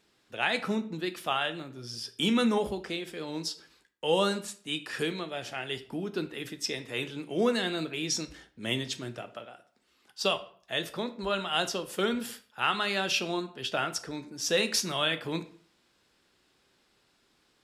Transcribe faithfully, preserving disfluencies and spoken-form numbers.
drei Kunden wegfallen und das ist immer noch okay für uns und die können wir wahrscheinlich gut und effizient handeln, ohne einen riesen Managementapparat. So, elf Kunden wollen wir, also fünf haben wir ja schon, Bestandskunden, sechs neue Kunden.